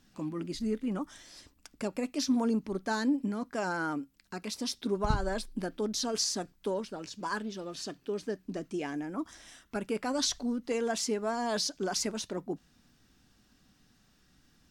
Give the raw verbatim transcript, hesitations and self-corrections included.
com vulguis dir-li, no? Que crec que és molt important, no?, que aquestes trobades de tots els sectors, dels barris o dels sectors de, de Tiana, no? Perquè cadascú té les seves, les seves preocupacions.